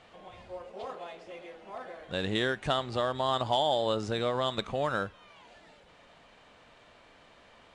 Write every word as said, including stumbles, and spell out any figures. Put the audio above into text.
Then here comes Armand Hall as they go around the corner.